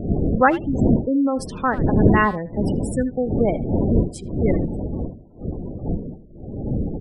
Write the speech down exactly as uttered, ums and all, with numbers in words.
Right into the inmost heart of a matter that its simple wit seemed to pierce.